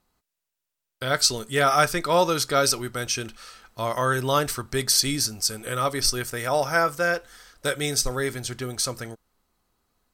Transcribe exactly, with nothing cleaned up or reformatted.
Excellent. Yeah, I think all those guys that we mentioned are, are in line for big seasons, and, and obviously if they all have that, that means the Ravens are doing something